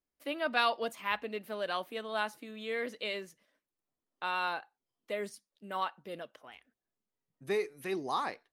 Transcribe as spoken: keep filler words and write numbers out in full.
thing about what's happened in Philadelphia the last few years is uh, there's not been a plan. They they lied.